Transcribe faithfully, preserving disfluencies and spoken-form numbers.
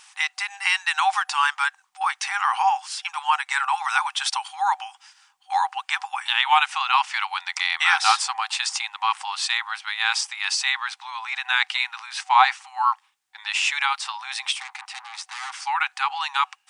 It didn't end in overtime, but boy, Taylor Hall seemed to want to get it over. That was just a horrible, horrible giveaway. Yeah, he wanted Philadelphia to win the game. Yes. Uh, not so much his team, the Buffalo Sabres, but yes, the uh, Sabres blew a lead in that game to lose five four. And this shootout, so the losing streak continues there. Florida doubling up